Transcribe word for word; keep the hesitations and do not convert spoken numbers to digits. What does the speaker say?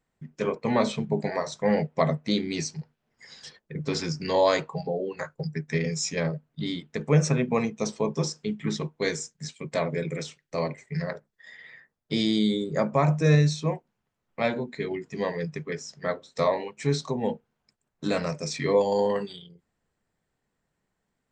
te lo tomas un poco más como para ti mismo. Entonces no hay como una competencia y te pueden salir bonitas fotos, e incluso puedes disfrutar del resultado al final. Y aparte de eso, algo que últimamente pues me ha gustado mucho es como la natación y